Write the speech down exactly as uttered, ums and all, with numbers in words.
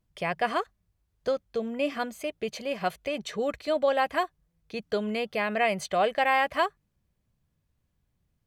क्या कहा? तो तुमने हमसे पिछले हफ्ते झूठ क्यों बोला था कि तुमने कैमरा इंस्टॉल कराया था?